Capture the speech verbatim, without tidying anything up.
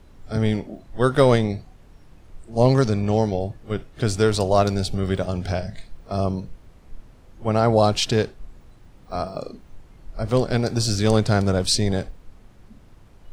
I mean, we're going longer than normal because there's a lot in this movie to unpack. Um, when I watched it, uh, I've only, and this is the only time that I've seen it,